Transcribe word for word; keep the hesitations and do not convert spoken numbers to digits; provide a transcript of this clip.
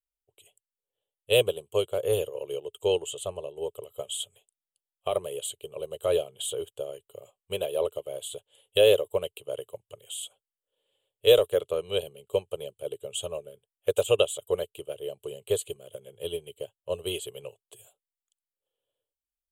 luki. Eemelin poika Eero oli ollut koulussa samalla luokalla kanssani. Armeijassakin olimme Kajaanissa yhtä aikaa, minä jalkaväessä ja Eero konekiväärikomppaniassa. Eero kertoi myöhemmin komppanianpäällikön sanoneen, että sodassa konekivääriampujen keskimääräinen elinikä on viisi minuuttia.